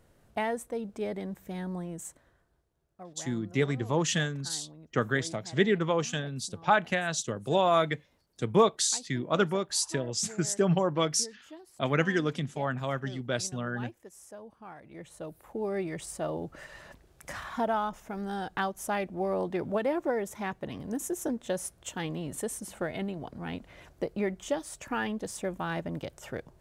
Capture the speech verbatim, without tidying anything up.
as they did in families to daily devotions, to our Grace Talks video devotions, to podcasts, to our blog, to books, to other books, still, still more books, uh, whatever you're looking for and however you best learn. Life is so hard. You're so poor. You're so cut off from the outside world, or whatever is happening. And this isn't just Chinese. This is for anyone, right? That you're just trying to survive and get through.